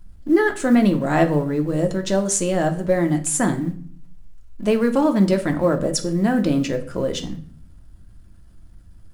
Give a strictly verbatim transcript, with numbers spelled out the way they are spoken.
not from any rivalry with or jealousy of the baronet's son. They revolve in different orbits with no danger of collision.